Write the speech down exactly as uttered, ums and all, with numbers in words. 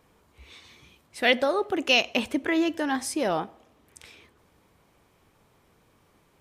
Sobre todo porque este proyecto nació